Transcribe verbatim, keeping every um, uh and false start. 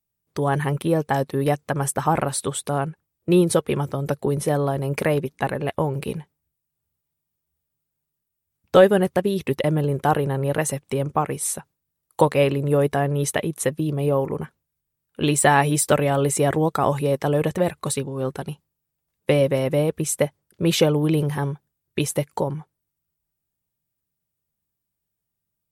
Tuon hän kieltäytyy jättämästä harrastustaan, niin sopimatonta kuin sellainen kreivittarelle onkin. Toivon, että viihdyt Emelin tarinan ja reseptien parissa. Kokeilin joitain niistä itse viime jouluna. Lisää historiallisia ruokaohjeita löydät verkkosivuiltani double-u double-u double-u piste michelle willingham piste com.